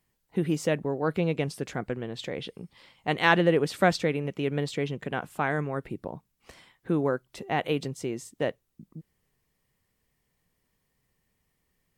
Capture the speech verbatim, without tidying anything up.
who he said were working against the Trump administration, and added that it was frustrating that the administration could not fire more people who worked at agencies that